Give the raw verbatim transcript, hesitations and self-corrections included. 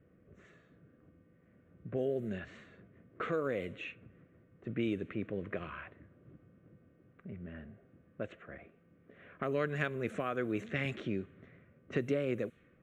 boldness, courage to be the people of God. Amen. Let's pray. Our Lord and Heavenly Father, we thank you today that